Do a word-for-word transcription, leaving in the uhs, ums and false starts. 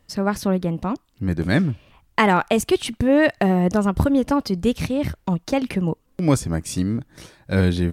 savoir sur le gagne-pain. Mais de même. Alors, est-ce que tu peux, euh, dans un premier temps, te décrire en quelques mots ? Moi, c'est Maxime. Euh, j'ai